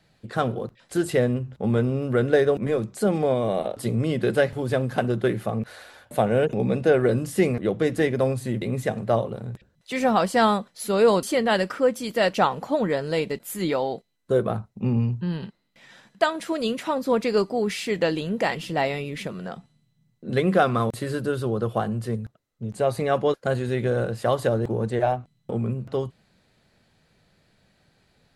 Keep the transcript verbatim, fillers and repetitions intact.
你看我之前，我们人类都没有这么紧密的在互相看着对方，反而我们的人性有被这个东西影响到了。就是好像所有现代的科技在掌控人类的自由，对吧？嗯嗯。当初您创作这个故事的灵感是来源于什么呢？灵感嘛，其实就是我的环境。你知道新加坡它就是一个小小的国家，我们都